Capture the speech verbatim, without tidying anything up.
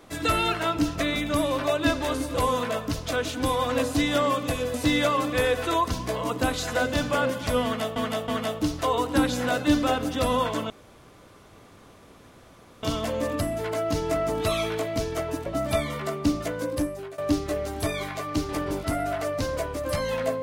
دارم ای نوگل بستانم، چشمان سیاه سیاه تو آتش زده بر جانم، آتش زده بر جانم.